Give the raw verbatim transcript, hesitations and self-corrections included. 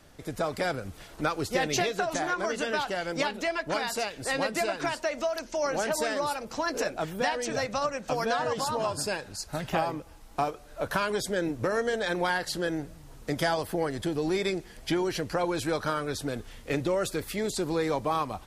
To tell Kevin, notwithstanding yeah, his attack. Let me finish, about, Kevin. Yeah, one, Democrats. One sentence, and one the Democrat sentence. They voted for is one Hillary sentence. Rodham Clinton. Very, That's who they voted for, not Obama. A very small sentence. Okay. Um, uh, uh, Congressman Berman and Waxman in California, two of the leading Jewish and pro-Israel congressmen, endorsed effusively Obama.